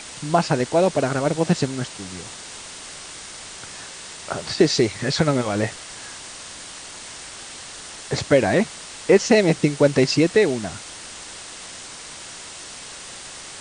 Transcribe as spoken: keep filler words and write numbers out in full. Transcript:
más adecuado para grabar voces en un estudio. Sí, sí, eso no me vale. Espera, ¿eh? S M cincuenta y siete, una.